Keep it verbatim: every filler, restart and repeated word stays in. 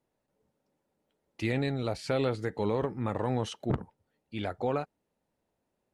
Tienen las alas de color marrón oscuro y la cola